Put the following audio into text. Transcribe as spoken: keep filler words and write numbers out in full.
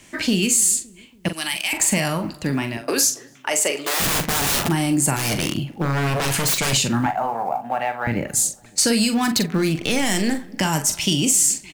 peace. And when I exhale through my nose, I say, Lord, my anxiety or my frustration or my overwhelm, whatever it is. So you want to breathe in God's peace.